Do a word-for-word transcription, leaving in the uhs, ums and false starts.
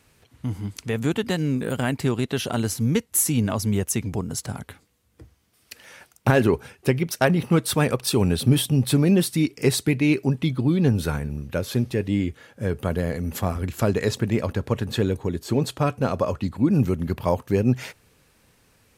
Mhm. Wer würde denn rein theoretisch alles mitziehen aus dem jetzigen Bundestag? Also, da gibt's eigentlich nur zwei Optionen. Es müssten zumindest die S P D und die Grünen sein. Das sind ja die äh, bei der im Fall der S P D auch der potenzielle Koalitionspartner, aber auch die Grünen würden gebraucht werden.